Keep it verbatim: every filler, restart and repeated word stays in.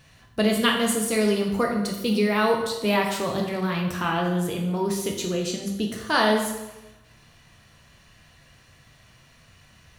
But it's not necessarily important to figure out the actual underlying causes in most situations, because